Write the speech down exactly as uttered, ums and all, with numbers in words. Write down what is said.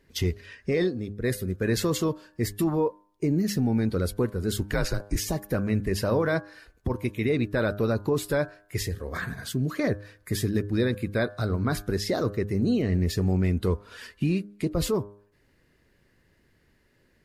Él, ni presto ni perezoso, estuvo en ese momento a las puertas de su casa exactamente esa hora porque quería evitar a toda costa que se robaran a su mujer, que se le pudieran quitar a lo más preciado que tenía en ese momento. ¿Y qué pasó?